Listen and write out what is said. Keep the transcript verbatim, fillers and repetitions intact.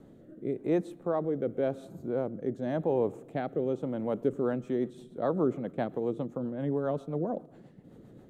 it's probably the best um, example of capitalism and what differentiates our version of capitalism from anywhere else in the world.